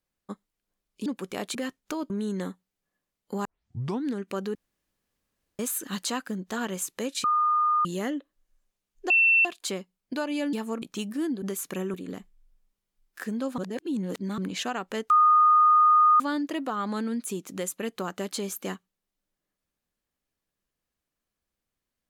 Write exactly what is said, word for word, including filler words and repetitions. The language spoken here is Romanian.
Nu putea, ci bea tot mină. Oare domnul pădure acea cântare specie el? Dar ce? Doar el i-a vorbit tigându despre lucrurile. Când o va de mine, namnișoara pe va întreba amănunțit despre toate acestea.